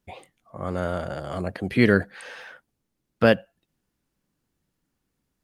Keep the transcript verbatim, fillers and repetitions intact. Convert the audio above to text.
on a on a computer. But